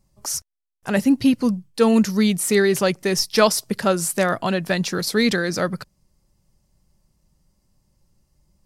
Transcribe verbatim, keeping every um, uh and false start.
And I think people don't read series like this just because they're unadventurous readers or because